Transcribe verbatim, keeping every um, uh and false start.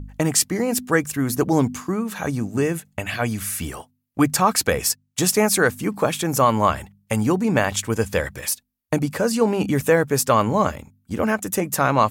and experience breakthroughs that will improve how you live and how you feel. With Talkspace, just answer a few questions online, and you'll be matched with a therapist. And because you'll meet your therapist online, you don't have to take time off